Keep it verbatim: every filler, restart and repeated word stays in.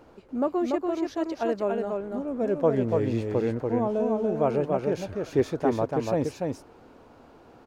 Mogą się Mogą poruszać, się poruszać ale, wolno. ale wolno. No, rowery no, powinny jeździć po rynku, ale, ale uważać na pieszych. Pieszy tam ma pierwszeństwo.